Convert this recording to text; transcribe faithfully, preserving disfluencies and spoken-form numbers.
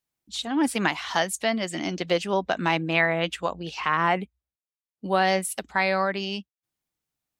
I don't want to say my husband as an individual, but my marriage, what we had was a priority.